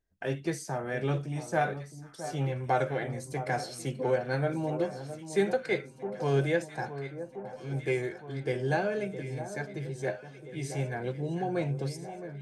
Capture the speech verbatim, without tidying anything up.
Hay que saberlo utilizar. Sin embargo, en este caso, si gobernando el mundo, siento que podría estar de- del lado de la inteligencia artificial y si en algún momento